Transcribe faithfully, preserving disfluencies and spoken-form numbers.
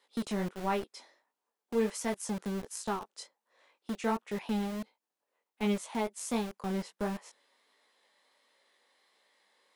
He turned white, would have said something but stopped. He dropped her hand, and his head sank on his breast.